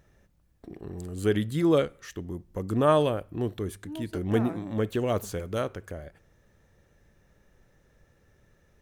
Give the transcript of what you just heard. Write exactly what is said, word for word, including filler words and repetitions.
зарядила, чтобы погнала, ну, то есть какие-то ну, мани- мотивация, да, такая.